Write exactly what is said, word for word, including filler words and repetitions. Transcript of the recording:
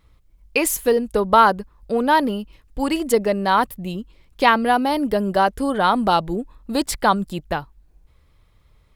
ਇਸ ਫ਼ਿਲਮ ਤੋਂ ਬਾਅਦ ਉਨ੍ਹਾਂ ਨੇ ਪੁਰੀ ਜਗਨਨਾਥ ਦੀ 'ਕੈਮਰਾਮੈਨ ਗੰਗਾਥੋ ਰਾਮਬਾਬੂ' ਵਿੱਚ ਕੰਮ ਕੀਤਾ।